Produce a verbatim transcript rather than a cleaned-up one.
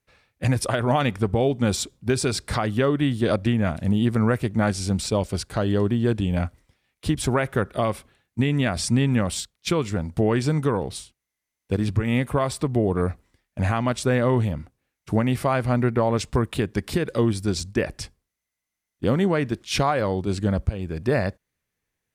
And it's ironic, the boldness. This is Coyote Yadina, and he even recognizes himself as Coyote Yadina. Keeps record of niñas, niños, children, boys and girls that he's bringing across the border and how much they owe him. twenty-five hundred dollars per kid. The kid owes this debt. The only way the child is going to pay the debt